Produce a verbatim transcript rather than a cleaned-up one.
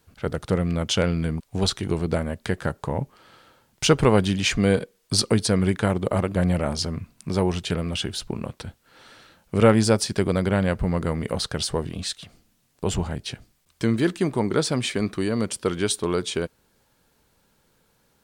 redaktorem naczelnym włoskiego wydania Che Caco, przeprowadziliśmy z ojcem Riccardo Argania razem, założycielem naszej wspólnoty. W realizacji tego nagrania pomagał mi Oskar Sławiński. Posłuchajcie. Tym wielkim kongresem świętujemy czterdziestolecie